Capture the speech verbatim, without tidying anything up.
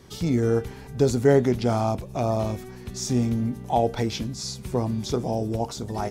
here does a very good job of seeing all patients from sort of all walks of life.